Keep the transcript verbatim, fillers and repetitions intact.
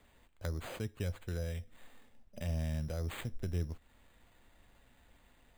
I was sick yesterday, and I was sick the day before.